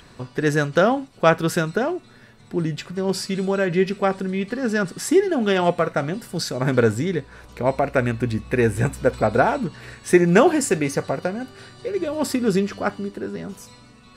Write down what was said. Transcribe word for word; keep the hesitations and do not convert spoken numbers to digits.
Trezentão, quatrocentão. Político tem auxílio moradia de quatro mil e trezentos. Se ele não ganhar um apartamento funcional em Brasília, que é um apartamento de trezentos metros quadrados, se ele não receber esse apartamento, ele ganha um auxíliozinho de quatro mil e trezentos.